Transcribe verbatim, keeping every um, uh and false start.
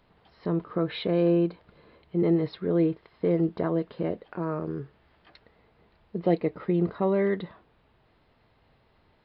some crocheted, and then this really thin, delicate, um, it's like a cream colored